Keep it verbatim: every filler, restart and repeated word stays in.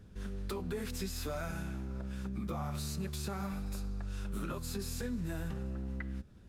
Tobě chci své básně psát, v noci si mě